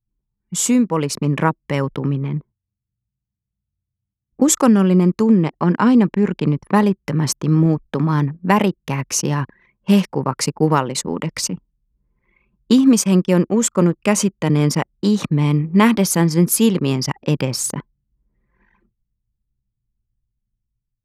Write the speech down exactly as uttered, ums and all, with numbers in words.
Symbolismin rappeutuminen. Uskonnollinen tunne on aina pyrkinyt välittömästi muuttumaan värikkääksi ja hehkuvaksi kuvallisuudeksi. Ihmishenki on uskonut käsittäneensä ihmeen nähdessään sen silmiensä edessä.